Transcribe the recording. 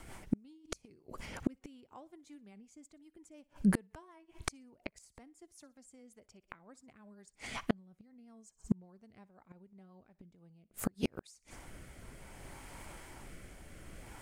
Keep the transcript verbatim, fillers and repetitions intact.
Me too. With the Olive and June Manny system, you can say goodbye to expensive services that take hours and hours and love your nails more than ever. I would know. I've been doing it for years.